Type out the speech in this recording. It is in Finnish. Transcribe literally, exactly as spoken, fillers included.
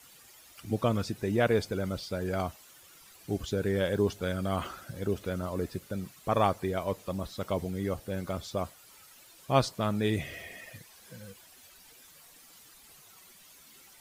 mukana sitten järjestelemässä ja upseerien edustajana, edustajana olit sitten paraatia ottamassa kaupunginjohtajan kanssa vastaan, niin